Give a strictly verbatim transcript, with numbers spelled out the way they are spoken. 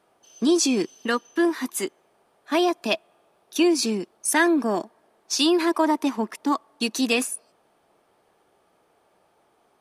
にじゅうろっぷん発はやてきゅうじゅうさんごう新函館北斗行きです。